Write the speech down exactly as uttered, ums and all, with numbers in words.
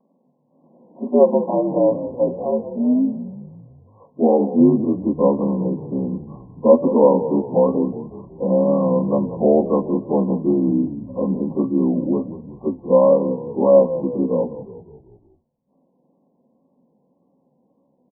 Well, here's the two thousand eighteen. About to go out this party, and I'm told that there's going to be an interview with the guy who asked to do that.